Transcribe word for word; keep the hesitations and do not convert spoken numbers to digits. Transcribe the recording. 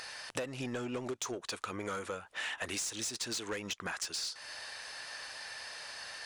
Then he no longer talked of coming over, and his solicitors arranged matters.